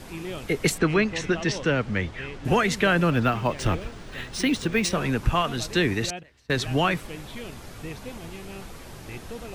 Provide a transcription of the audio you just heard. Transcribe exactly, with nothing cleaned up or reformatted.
It's the winks that disturb me. What is going on in that hot tub? Seems to be something that partners do. This says wife